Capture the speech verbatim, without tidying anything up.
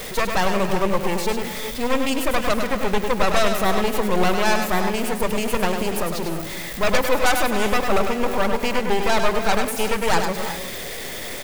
check down on a given location. Human beings have attempted to predict the weather in families from millennia and families since at least the nineteenth century. Weather forecasts are made by collecting the quantitative data about the current state of the atmosphere.